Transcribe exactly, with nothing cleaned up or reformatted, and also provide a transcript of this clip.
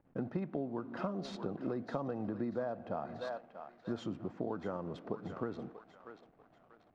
And people were constantly coming to be baptized. This was before John was put in prison.